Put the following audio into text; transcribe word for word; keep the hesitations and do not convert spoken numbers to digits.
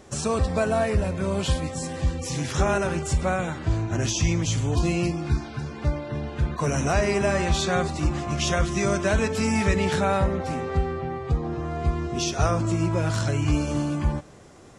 לעשות בלילה באושוויץ, סביבך על הרצפה, אנשים שבורים. כל הלילה ישבתי, הקשבתי, עודדתי וניחמתי, נשארתי בחיים.